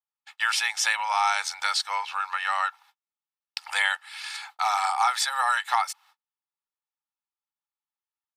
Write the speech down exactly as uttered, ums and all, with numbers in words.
You're seeing Sableyes and Death Skulls were in my yard there. Uh, obviously, I've already caught